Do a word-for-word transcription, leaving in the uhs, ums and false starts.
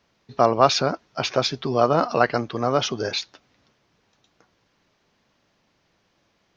Balbassa està situada a la cantonada sud-est.